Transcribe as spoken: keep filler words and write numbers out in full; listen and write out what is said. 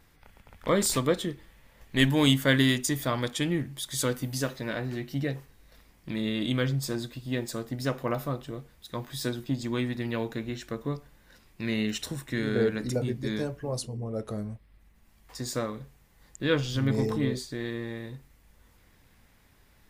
Ouais, ils se sont battus. Mais bon, il fallait, tu sais, faire un match nul. Parce que ça aurait été bizarre qu'il y en ait un des deux qui gagne. Mais imagine Sasuke qui gagne, ça aurait été bizarre pour la fin, tu vois. Parce qu'en plus, Sasuke il dit ouais, il veut devenir Hokage, je sais pas quoi. Mais je trouve Il, que a- la il avait technique pété de. un plomb à ce moment-là quand même. C'est ça, ouais. D'ailleurs, j'ai jamais compris. Mais C'est.